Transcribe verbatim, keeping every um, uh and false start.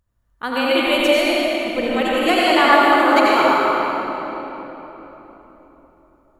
அங்க என்ன பேச்சு? இப்படி படிக்கிறியா இல்ல நான் வந்து உதைக்கவா?